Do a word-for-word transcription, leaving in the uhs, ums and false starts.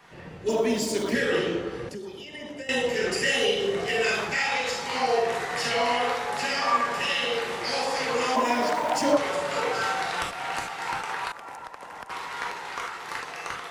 will be superior to anything contained in a package called John, John McCain, also known as George.